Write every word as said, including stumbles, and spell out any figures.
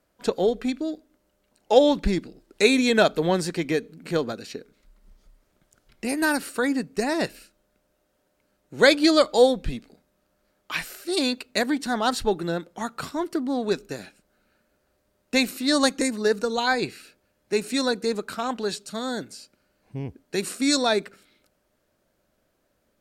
to old people? Old people, eighty and up, the ones that could get killed by the shit. They're not afraid of death. Regular old people, I think every time I've spoken to them, are comfortable with death. They feel like they've lived a life. They feel like they've accomplished tons. Hmm. They feel like